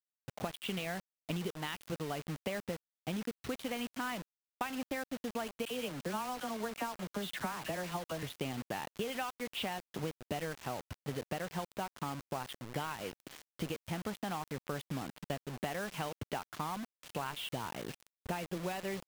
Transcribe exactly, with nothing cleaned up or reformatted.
questionnaire, and you get matched with a licensed therapist, and you can switch at any time. Finding a therapist is like dating. They're not all going to work out in the first try. BetterHelp understands that. Get it off your chest with BetterHelp. Visit betterhelp.com slash guys to get ten percent off your first month. That's betterhelp.com slash guys. Guys, the weather's